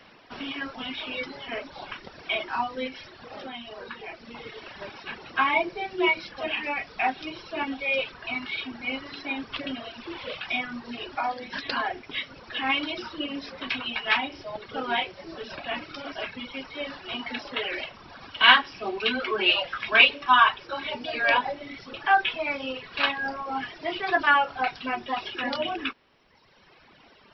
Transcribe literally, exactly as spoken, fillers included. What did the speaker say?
even when she is hurt, and always playing with her. I've been nice to her every Sunday, and she did the same to me, and we always hug. Kindness means to be nice, polite, respectful, appreciative, and considerate. Absolutely. Great thoughts. Go ahead, Kira. Okay, so this is about uh, my best friend.